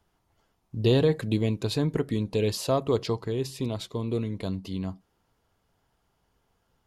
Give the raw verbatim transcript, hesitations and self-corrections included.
Derek diventa sempre più interessato a ciò che essi nascondono in cantina.